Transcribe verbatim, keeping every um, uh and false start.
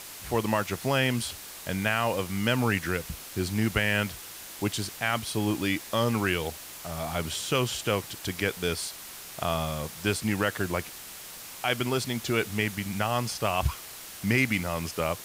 before the March of Flames, and now of Memory Drip, his new band, which is absolutely unreal. Uh, I was so stoked to get this uh, this new record. Like, I've been listening to it maybe nonstop, maybe nonstop,